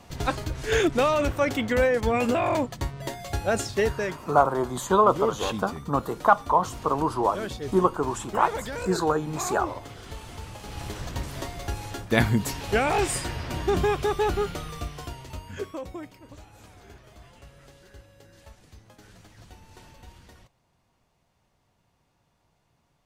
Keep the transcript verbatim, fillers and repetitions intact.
No, the fucking grave, well, no! That's cheating. La reedició de la targeta no té cap cost per a l'usuari i la caducitat és la inicial. Damn it. Yes! Oh my god.